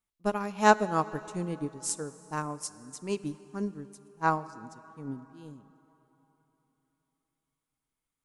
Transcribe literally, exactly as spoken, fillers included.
But I have an opportunity to serve thousands, maybe hundreds of thousands of human beings.